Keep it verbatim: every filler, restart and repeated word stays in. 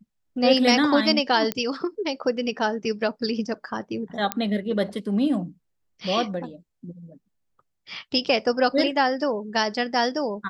नहीं, देख मैं लेना खुद आएंगे तो। निकालती हूँ। मैं खुद निकालती हूँ ब्रोकली जब खाती हूँ अच्छा, तब। अपने घर के बच्चे तुम ही हो। बहुत बढ़िया, बहुत बढ़िया। ठीक है, तो ब्रोकली फिर। डाल दो, गाजर डाल दो,